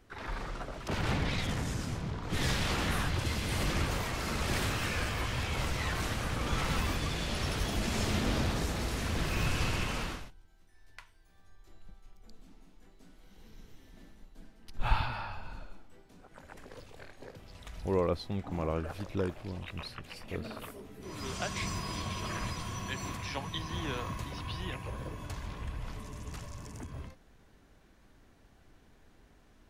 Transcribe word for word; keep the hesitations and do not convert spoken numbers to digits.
Oh là la sonde comment elle arrive vite là et tout, hein, comme ça qui se passe. Le hatch, elle coûte genre easy, euh, easy peasy. Hein.